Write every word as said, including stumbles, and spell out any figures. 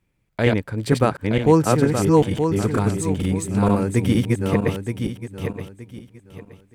ꯑꯩꯅ ꯈꯪꯖꯕ ꯍꯣꯜꯁꯦꯜ ꯗꯨꯀꯥꯟꯁꯤꯡꯒꯤ ꯃꯃꯜꯗꯒꯤ ꯈꯦꯠꯅꯩ꯫